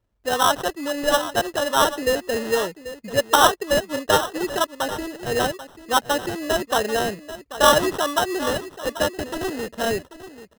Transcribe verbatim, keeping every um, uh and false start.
प्रवासक मूल्यांकन करबाक लेल कहियो जे पार्क में हुनका की सब पसंद अयलनि वा पसंद नहि पड़लनि। ताहि संबंध में एकटा टिप्पणी लिखथि।